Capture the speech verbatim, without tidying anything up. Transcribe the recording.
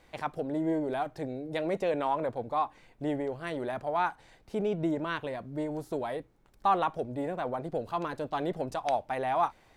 ครับผมรีวิวอยู่แล้วถึงยังไม่เจอน้องเดี๋ยวผมก็รีวิวให้อยู่แล้วเพราะว่าที่นี่ดีมากเลยอ่ะวิวสวยต้อนรับผมดีตั้งแต่วันที่ผมเข้ามาจนตอนนี้ผมจะออกไปแล้วอ่ะ